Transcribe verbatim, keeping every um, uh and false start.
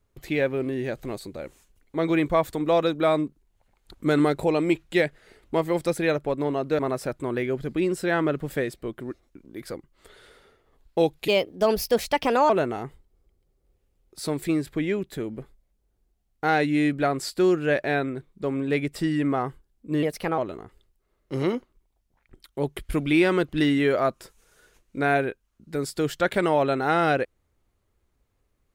tv och nyheterna och sånt där. Man går in på Aftonbladet ibland, men man kollar mycket. Man får oftast reda på att någon har dött, man har sett någon lägga upp det på Instagram eller på Facebook liksom. Och de största kanalerna som finns på YouTube är ju ibland större än de legitima nyhetskanalerna. Mm. Och problemet blir ju att när den största kanalen är